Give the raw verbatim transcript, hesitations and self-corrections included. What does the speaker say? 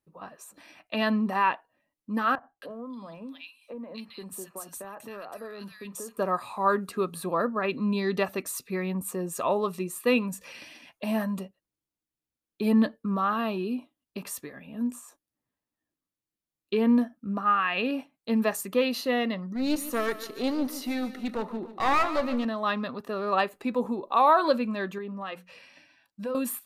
It was. And that not only in instances like that, there are other instances that are hard to absorb, right? Near-death experiences, all of these things. And in my experience, in my investigation and research into people who are living in alignment with their life, people who are living their dream life, those